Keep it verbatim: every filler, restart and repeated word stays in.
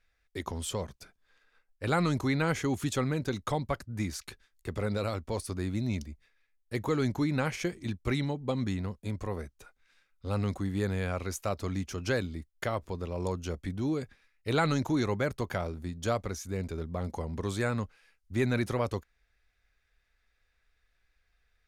e consorte. È l'anno in cui nasce ufficialmente il compact disc, che prenderà il posto dei vinili. È quello in cui nasce il primo bambino in provetta. L'anno in cui viene arrestato Licio Gelli, capo della loggia P due, e l'anno in cui Roberto Calvi, già presidente del Banco Ambrosiano, viene ritrovato